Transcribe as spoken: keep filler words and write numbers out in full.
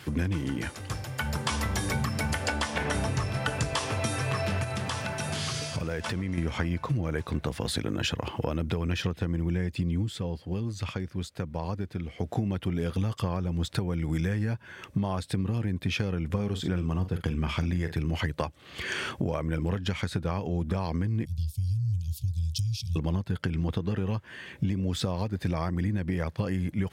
اللبناني. علاء التميمي يحييكم وعليكم تفاصيل النشرة. ونبدأ النشرة من ولاية نيو ساوث ويلز، حيث استبعدت الحكومة الإغلاق على مستوى الولاية مع استمرار انتشار الفيروس إلى المناطق المحلية المحيطة. ومن المرجح استدعاء دعم إضافي من أفراد الجيش إلى المناطق المتضررة لمساعدة العاملين بإعطاء